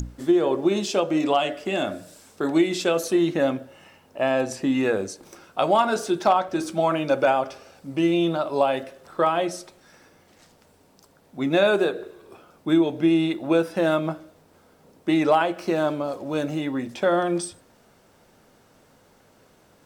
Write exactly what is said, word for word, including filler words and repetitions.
revealed, we shall be like him, for we shall see him as he is. I want us to talk this morning about being like Christ. We know that we will be with him, be like him when he returns.